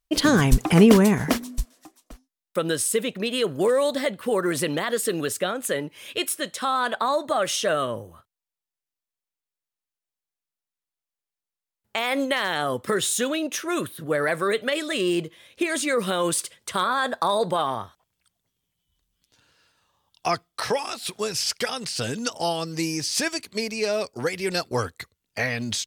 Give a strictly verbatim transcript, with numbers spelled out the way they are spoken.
Anytime, anywhere. From the Civic Media World Headquarters in Madison, Wisconsin, it's the Todd Alba Show. And now, pursuing truth wherever it may lead, here's your host, Todd Alba. Across Wisconsin on the Civic Media Radio Network and